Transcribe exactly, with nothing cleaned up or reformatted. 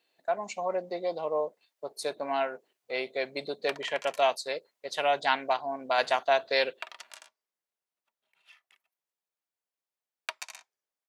কারণ শহরের দিকে ধরো হচ্ছে তোমার এই বিদ্যুতের বিষয়টা তো আছে, এছাড়া যানবাহন বা যাতায়াতের